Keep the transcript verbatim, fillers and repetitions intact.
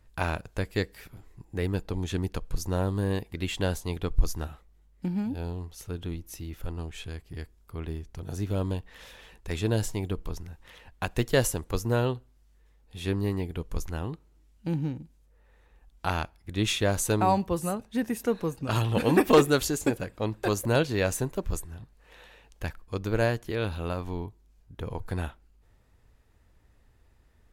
A tak jak, dejme tomu, že my to poznáme, když nás někdo pozná. Mm-hmm. Jo, sledující, fanoušek, jakkoliv to nazýváme. Takže nás někdo pozná. A teď já jsem poznal, že mě někdo poznal. Mm-hmm. A když já jsem... A on poznal, že ty jsi to poznal. Ano, on poznal, přesně tak. On poznal, že já jsem to poznal. Tak odvrátil hlavu do okna.